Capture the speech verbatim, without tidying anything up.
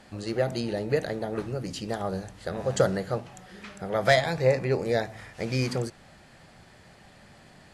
giê pê ét đi là anh biết anh đang đứng ở vị trí nào rồi, chẳng nó có chuẩn hay không. Hoặc là vẽ thế, ví dụ như là anh đi trong